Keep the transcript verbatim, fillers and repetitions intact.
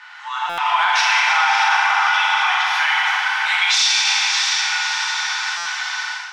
No, actually, I, I really would like to thank A B C.